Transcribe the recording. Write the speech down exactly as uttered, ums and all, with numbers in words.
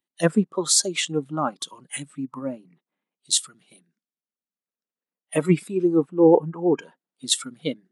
Every pulsation of light on every brain is from him. Every feeling of law and order is from him.